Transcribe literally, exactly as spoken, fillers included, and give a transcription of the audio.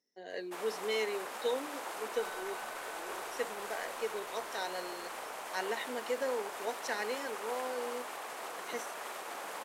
آآ الروزماري والتوم وتغ وت وتسيبهم بقى كده وتغطّي على ال على اللحمة كده وتوطّي عليها لغاية ما تحس